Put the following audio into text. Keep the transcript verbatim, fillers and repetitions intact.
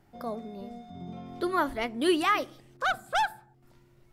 Koning. Doe maar, Fred, nu jij.